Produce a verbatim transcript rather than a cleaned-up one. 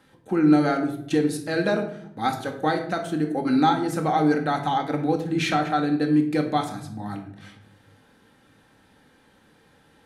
ኩል ነው ያሉት ጄምስ ኤልደር በአስቸኳይ ተኩስ ሊቆምና የሰብአዊ እርዳታ አቅርቦት ሊሻሻል እንደሚገባ አሳስበዋል